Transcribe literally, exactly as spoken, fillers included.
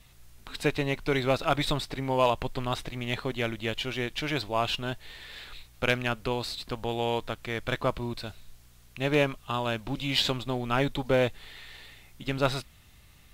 chcete niektorí z vás, aby som streamoval a potom na streamy nechodia ľudia, čož je, čož je zvláštne. Pre mňa dosť to bolo také prekvapujúce. Neviem, ale budíš, som znovu na YouTube, idem zase